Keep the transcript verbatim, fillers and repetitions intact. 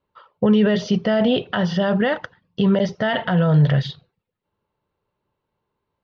Universitari a Zagreb i més tard a Londres.